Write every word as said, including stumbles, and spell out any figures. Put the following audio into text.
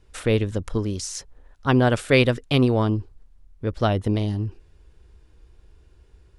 "Afraid of the police? I'm not afraid of anyone," replied the man.